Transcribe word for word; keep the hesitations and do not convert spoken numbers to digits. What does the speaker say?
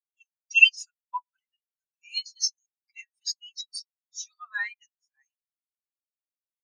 Tiid foar de oprigting fan lezers en bekend ferskinsels sjonge wy de frij.